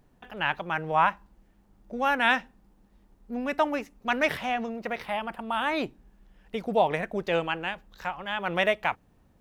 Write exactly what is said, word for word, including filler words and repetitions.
หนากับมันวะกูว่านะมึงไม่ต้องไปมันไม่แคร์มึงจะไปแคร์มันทำไมที่กูบอกเลยถ้ากูเจอมันนะคราวหน้ามันไม่ได้กลับ